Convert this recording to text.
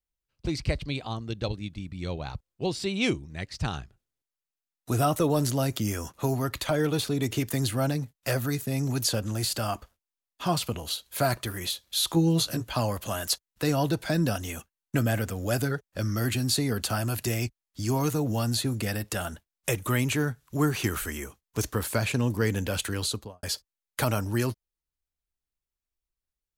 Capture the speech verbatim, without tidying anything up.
Please catch me on the W D B O app. We'll see you next time. Without the ones like you, who work tirelessly to keep things running, everything would suddenly stop. Hospitals, factories, schools, and power plants, they all depend on you. No matter the weather, emergency, or time of day, you're the ones who get it done. At Grainger, we're here for you with professional-grade industrial supplies. Count on real